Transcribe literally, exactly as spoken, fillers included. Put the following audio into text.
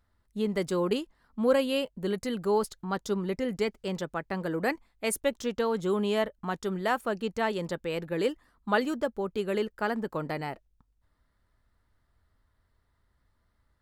இந்த ஜோடி முறையே தி லிட்டில் கோஸ்ட் மற்றும் லிட்டில் டெத் என்ற பட்டங்களுடன், எஸ்பெக்ட்ரிடோ ஜூனியர் மற்றும் லா ஃபர்கிட்டா என்ற பெயர்களில் மல்யுத்தப் போட்டிகளில் கலந்து கொண்டனர்.